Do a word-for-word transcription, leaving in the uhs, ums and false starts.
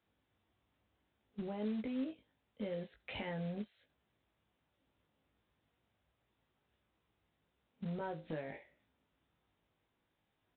Wendy is Ken's mother.